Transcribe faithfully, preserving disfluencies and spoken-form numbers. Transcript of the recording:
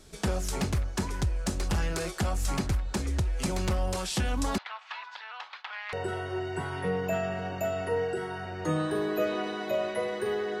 Coffee, I like coffee. You know I share my coffee too.